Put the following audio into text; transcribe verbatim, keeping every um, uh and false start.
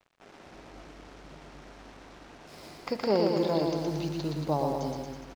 Какая играет в убитую балди?